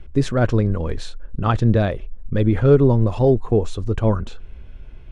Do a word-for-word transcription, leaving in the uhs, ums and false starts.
This rattling noise, night and day, may be heard along the whole course of the torrent.